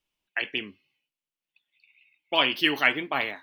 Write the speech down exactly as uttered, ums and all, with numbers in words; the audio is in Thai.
ไอติมปล่อยคิวใครขึ้นไปอ่ะ